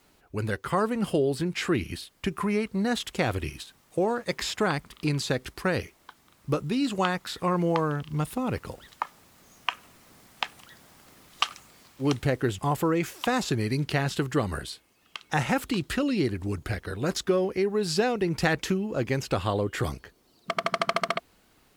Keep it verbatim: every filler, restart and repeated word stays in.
when they're carving holes in trees to create nest cavities or extract insect prey. But these whacks are more methodical. Woodpeckers offer a fascinating cast of drummers. A hefty pileated woodpecker lets go a resounding tattoo against a hollow trunk.